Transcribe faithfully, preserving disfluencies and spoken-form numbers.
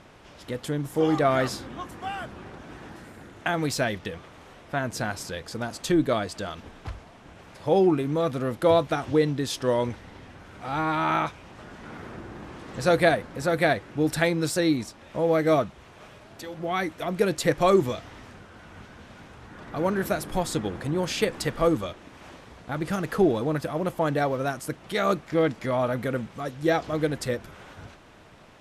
Let's get to him before he dies. And we saved him. Fantastic. So that's two guys done. Holy mother of God, that wind is strong. Ah. It's okay. It's okay. We'll tame the seas. Oh my God. Why? I'm going to tip over. I wonder if that's possible. Can your ship tip over? That'd be kind of cool. I want to. I want to find out whether that's the. Oh, good God! I'm gonna. Uh, yeah, I'm gonna tip.